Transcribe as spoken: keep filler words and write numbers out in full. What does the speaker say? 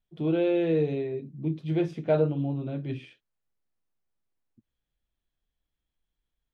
Cultura é muito diversificada no mundo, né, bicho?